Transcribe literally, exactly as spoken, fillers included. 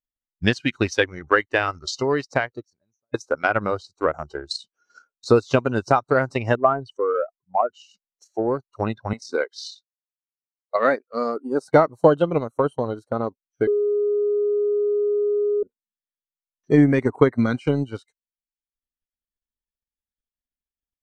In this weekly segment, we break down the stories, tactics, and insights that matter most to threat hunters. So let's jump into the top threat hunting headlines for March fourth, twenty twenty-six. All right. Uh, yeah, Scott, before I jump into my first one, I just kind of pick... maybe make a quick mention. Just